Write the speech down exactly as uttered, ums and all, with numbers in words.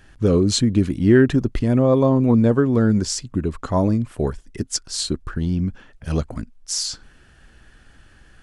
Those who give ear to the piano alone will never learn the secret of calling forth its supreme eloquence.